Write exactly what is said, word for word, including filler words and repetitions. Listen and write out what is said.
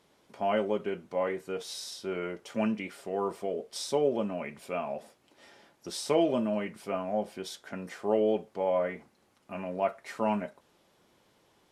piloted by this uh, twenty-four volt solenoid valve. The solenoid valve is controlled by an electronic